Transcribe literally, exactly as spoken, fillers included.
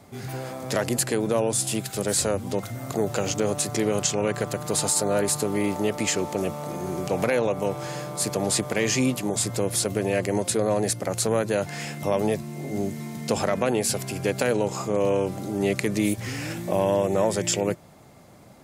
Tragické udalosti, ktoré sa dotknú každého citlivého človeka, tak to sa scenáristovi nepíše úplne dobre, lebo si to musí prežiť, musí to v sebe nejak emocionálne spracovať a hlavne to hrabanie sa v tých detailoch niekedy naozaj človek